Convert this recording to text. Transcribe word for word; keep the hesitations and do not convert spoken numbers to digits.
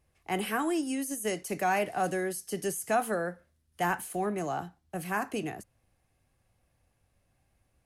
and how he uses it to guide others to discover that formula of happiness.